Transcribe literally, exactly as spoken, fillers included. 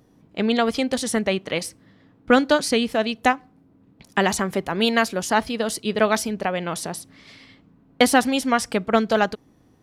en mil novecientos sesenta y tres. Pronto se hizo adicta a las anfetaminas, los ácidos y drogas intravenosas, esas mismas que pronto la